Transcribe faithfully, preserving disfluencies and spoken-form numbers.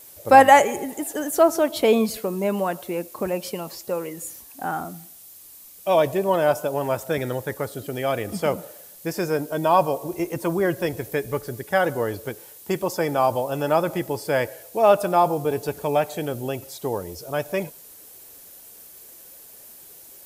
But uh, it's, it's also changed from memoir to a collection of stories. Um, oh, I did want to ask that one last thing, and then we'll take questions from the audience. So this is a, a novel. It's a weird thing to fit books into categories, but people say novel, and then other people say, well, it's a novel, but it's a collection of linked stories. And I think